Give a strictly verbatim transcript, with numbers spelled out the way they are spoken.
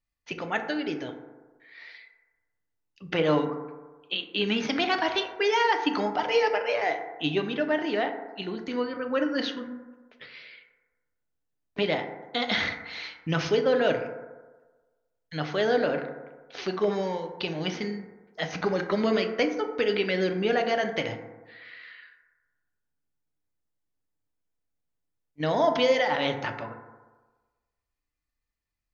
Sí, como harto grito. Pero, y, y me dice, mira para arriba, cuidado, así como para arriba, para arriba. Y yo miro para arriba y lo último que recuerdo es un... Mira, no fue dolor, no fue dolor. Fue como que me hubiesen, así como el combo de Mike Tyson, pero que me durmió la cara entera. No, piedra, a ver, tampoco.